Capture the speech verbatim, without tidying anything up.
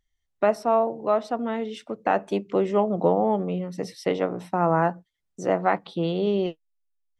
O pessoal gosta mais de escutar, tipo, João Gomes, não sei se você já ouviu falar, Zé Vaqueiro.